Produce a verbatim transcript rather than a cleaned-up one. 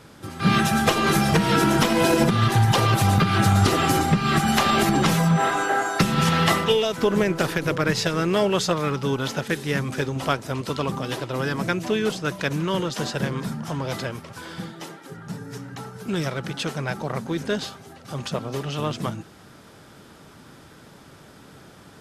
La tormenta ha fet aparèixer de nou les serradures. De fet, ja hem fet un pacte amb tota la colla que treballem a Can Tuios de que no les deixarem al magatzem. No hi ha res pitjor que anar a córrer cuites amb serradures a les mans.